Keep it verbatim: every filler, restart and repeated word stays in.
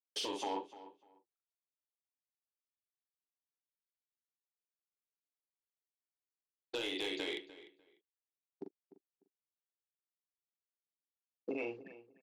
信心。对对对对对。嗯。